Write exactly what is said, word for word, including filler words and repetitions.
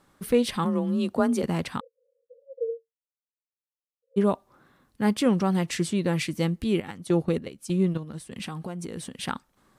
非常容易关节代偿肌肉，那这种状态持续一段时间，必然就会累积运动的损伤、关节的损伤。